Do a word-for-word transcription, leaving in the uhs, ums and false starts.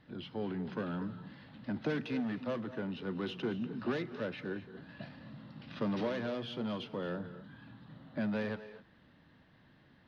is holding firm, and thirteen Republicans have withstood great pressure from the White House and elsewhere, and they have